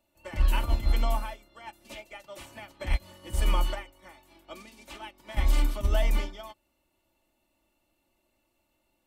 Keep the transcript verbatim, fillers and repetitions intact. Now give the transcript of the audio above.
I don't even know how you rap, he ain't got no snapback. It's in my backpack, a mini black Mac, filet mignon.